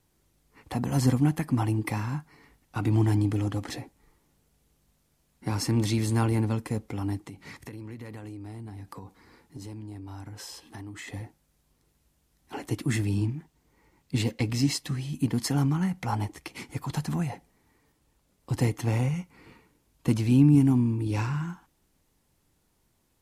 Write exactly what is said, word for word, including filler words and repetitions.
Ta byla zrovna tak malinká, aby mu na ní bylo dobře. Já jsem dřív znal jen velké planety, kterým lidé dali jména jako Země, Mars, Venuše. Ale teď už vím, že existují i docela malé planetky, jako ta tvoje. O té tvé teď vím jenom já